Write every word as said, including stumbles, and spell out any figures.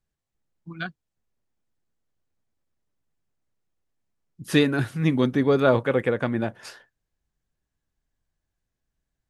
Hola. Sí, no, ningún tipo de trabajo que requiera caminar.